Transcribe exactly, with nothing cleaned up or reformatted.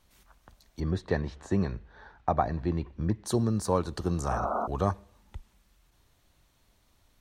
Ihr müsst ja nicht singen, aber ein wenig Mitsummen sollte drin sein, oder?